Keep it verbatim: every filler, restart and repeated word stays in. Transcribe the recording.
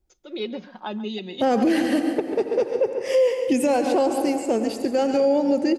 Tuttum yedim anne yemeği. Ha, bu... Güzel, şanslı insan. İşte ben de o olmadığı